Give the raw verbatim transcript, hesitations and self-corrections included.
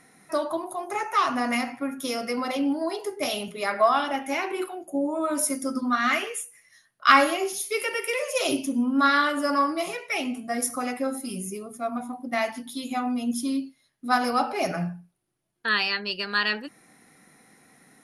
estou como contratada, né? Porque eu demorei muito tempo e agora até abrir concurso e tudo mais, aí a gente fica daquele jeito, mas eu não me arrependo da escolha que eu fiz. E foi uma faculdade que realmente valeu a pena. Ai, amiga, maravilhoso.